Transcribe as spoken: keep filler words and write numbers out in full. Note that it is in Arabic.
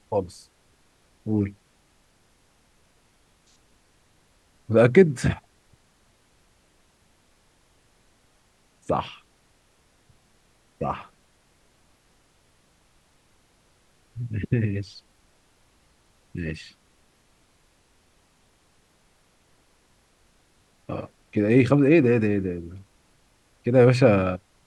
خالص. قول. متأكد؟ صح. صح. ماشي. ماشي. اه كده ايه خمسة، ايه ده ايه ده ايه ده إيه ده؟ كده يا باشا.